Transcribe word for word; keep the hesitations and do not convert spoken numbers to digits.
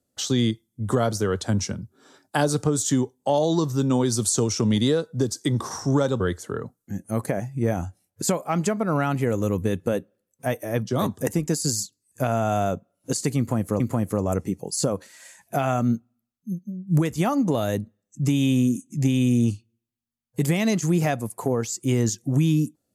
actually grabs their attention, as opposed to all of the noise of social media that's incredible breakthrough. Okay, yeah. So I'm jumping around here a little bit, but I I, Jump. I, I think this is uh, a sticking point for a point for a lot of people. So um, with Youngblood, the the advantage we have, of course, is we